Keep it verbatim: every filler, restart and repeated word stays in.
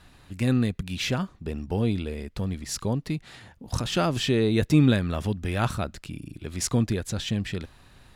ארגן פגישה בין בוי לטוני ויסקונטי. הוא חשב שיתאים להם לעבוד ביחד, כי לויסקונטי יצא שם של